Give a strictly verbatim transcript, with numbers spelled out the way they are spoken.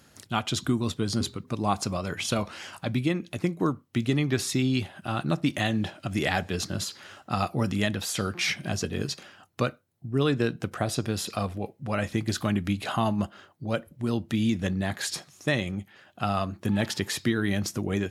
not just Google's business, but but lots of others. So I begin. I think we're beginning to see uh, not the end of the ad business uh, or the end of search as it is, but really the the precipice of what, what I think is going to become what will be the next thing, um, the next experience, the way that